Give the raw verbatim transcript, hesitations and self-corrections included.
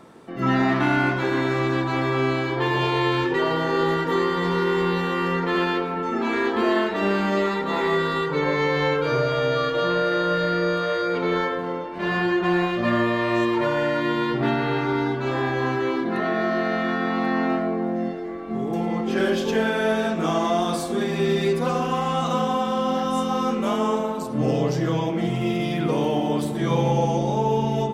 Božjom milostjo